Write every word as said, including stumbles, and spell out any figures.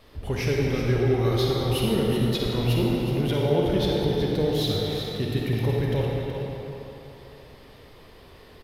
Prochaine d'Andero à Saint-Lançon, la ville de Saint-Lançon, nous avons repris cette compétence qui était une compétence